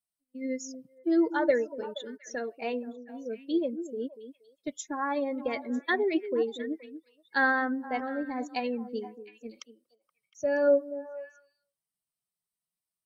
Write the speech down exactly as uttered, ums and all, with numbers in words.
use two other equations, so A and C or B and C, to try and get another equation um, that only has A and B in it. So